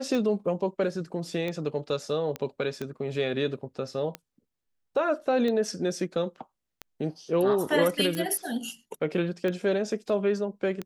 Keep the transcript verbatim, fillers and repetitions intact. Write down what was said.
parecido, um- é um pouco parecido com ciência da computação, um pouco parecido com engenharia da computação. Tá, tá ali nesse, nesse campo. Nossa, Eu, eu parece bem acredito, interessante. eu acredito que a diferença é que talvez não pegue